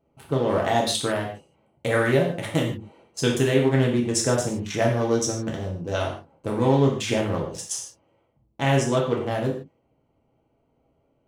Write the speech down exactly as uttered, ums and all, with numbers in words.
or abstract area. And so today we're going to be discussing generalism and uh, the role of generalists. As luck would have it,